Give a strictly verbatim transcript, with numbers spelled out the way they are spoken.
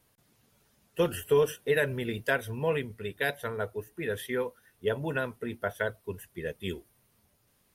Tots dos eren militars molt implicats en la conspiració i amb un ampli passat conspiratiu.